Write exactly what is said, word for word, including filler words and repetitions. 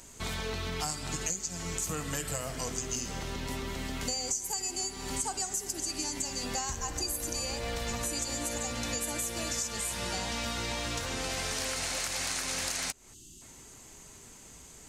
I'm the ancient filmmaker of the year. 네, 시상에는 서병수 조직위원장님과 아티스트리의 박세준 사장님께서 수고해 주시겠습니다.